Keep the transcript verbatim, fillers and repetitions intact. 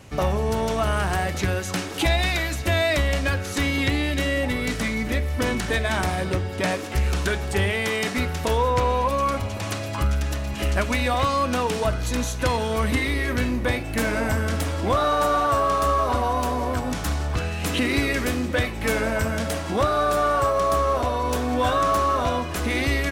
Oh, I just can't stand not seeing anything different than I looked at the day before. And we all know what's in store here in Baker. Whoa, here in Baker. Whoa.